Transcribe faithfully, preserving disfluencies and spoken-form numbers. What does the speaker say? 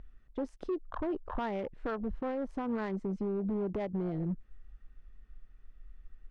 Just keep quite quiet, for before the sun rises you will be a dead man."